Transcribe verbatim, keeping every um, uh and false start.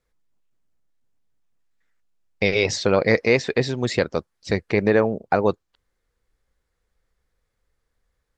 Eso, lo- e- eso, eso es muy cierto. Se genera un, algo